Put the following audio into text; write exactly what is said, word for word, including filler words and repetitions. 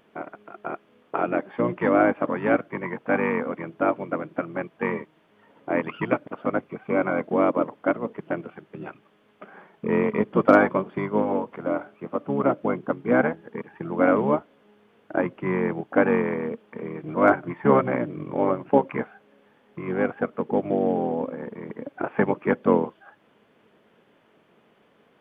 a, a la acción que va a desarrollar tiene que estar eh, orientada fundamentalmente a elegir las personas que sean adecuadas para los cargos que están desempeñando. Eh, esto trae consigo que las jefaturas pueden cambiar, eh, sin lugar a dudas. Hay que buscar eh, eh, nuevas visiones, nuevos enfoques y ver, cierto, cómo eh, hacemos que esto